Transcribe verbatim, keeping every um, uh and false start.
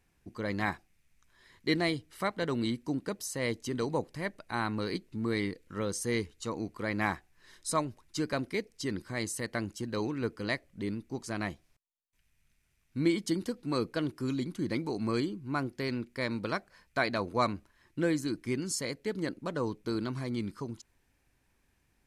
Ukraine. Đến nay, Pháp đã đồng ý cung cấp xe chiến đấu bọc thép A M X mười R C cho Ukraine, song chưa cam kết triển khai xe tăng chiến đấu Leclerc đến quốc gia này. Mỹ chính thức mở căn cứ lính thủy đánh bộ mới mang tên Camp Black tại đảo Guam, nơi dự kiến sẽ tiếp nhận bắt đầu từ năm hai nghìn không trăm